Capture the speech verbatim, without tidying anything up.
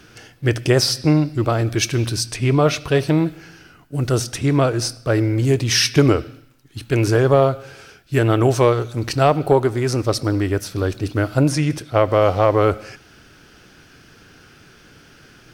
mit Gästen über ein bestimmtes Thema sprechen und das Thema ist bei mir die Stimme. Ich bin selber hier in Hannover im Knabenchor gewesen, was man mir jetzt vielleicht nicht mehr ansieht, aber habe